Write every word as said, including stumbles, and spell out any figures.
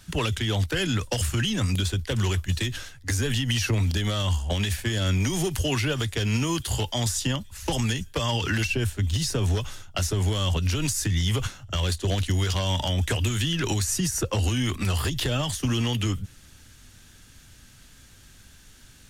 Pour la clientèle orpheline de cette table réputée, Xavier Bichon démarre en effet un nouveau projet avec un autre ancien formé par le chef Guy Savoy, à savoir John Selive, un restaurant qui ouvrira en cœur de ville au six rue Ricard sous le nom de